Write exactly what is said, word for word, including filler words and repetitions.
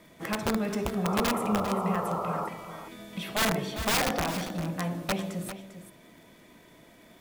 Katrin Rötig vom Lieblingsimmobilien im Herzogenpark. Ich freue mich, heute darf ich Ihnen ein echtes